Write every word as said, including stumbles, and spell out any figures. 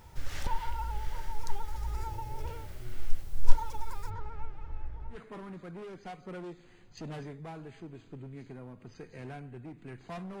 خبرونه په دې حساب سره وي چې ناز اقبال د شوبس په دنیا کې د واپس اعلان د دې پلیټ فارم